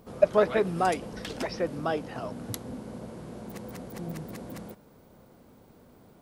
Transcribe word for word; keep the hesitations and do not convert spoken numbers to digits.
That's why I said might. I said might help.